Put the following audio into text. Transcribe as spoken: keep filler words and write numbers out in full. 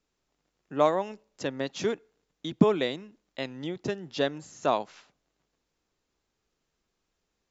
Lorong Temechut Ipoh Lane and Newton GEMS South